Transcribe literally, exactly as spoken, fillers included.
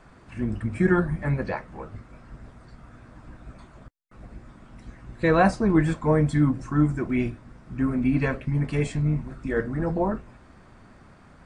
between the computer and the D A C board. Okay, lastly, we're just going to prove that we do indeed have communication with the Arduino board.